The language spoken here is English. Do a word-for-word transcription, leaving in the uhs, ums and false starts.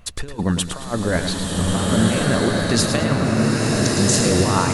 Pilgrim's Progress. A man that left his family didn't say why.